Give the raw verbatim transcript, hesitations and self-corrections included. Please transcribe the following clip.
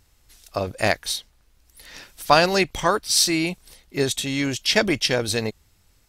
of x. Finally, part C is to use Chebyshev's inequality